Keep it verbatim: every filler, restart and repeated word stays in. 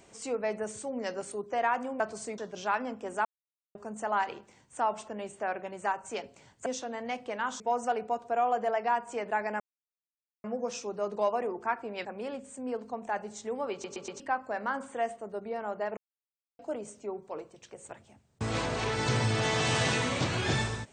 Siju već da sumnja da su u te radnje, zato su i državljanke zaposlene u kancelariji, saopšteno iz te organizacije. Zamješane neke naše pozvali potparola delegacije Dragana Mugošu da odgovori u kakvim je Milic s Milkom Tadić-Ljumović i kako je man sredstva dobijena od Evropske unije koristio u političke svrhe.